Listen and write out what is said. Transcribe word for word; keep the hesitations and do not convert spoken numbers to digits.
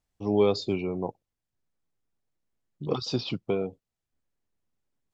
jouer à ce jeu, non. Bah, c'est super.